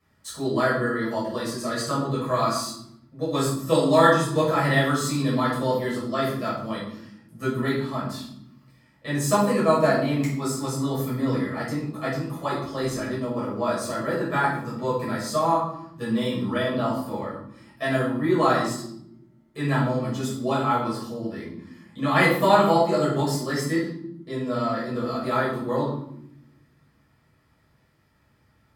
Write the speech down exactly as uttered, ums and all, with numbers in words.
school library of all places, I stumbled across what was the largest book I had ever seen in my twelve years of life at that point, The Great Hunt. And something about that name was, was a little familiar. I didn't I didn't quite place it. I didn't know what it was. So I read the back of the book and I saw the name Rand al'Thor. And I realized in that moment just what I was holding. You know, I had thought of all the other books listed in the in the, uh, the Eye of the World.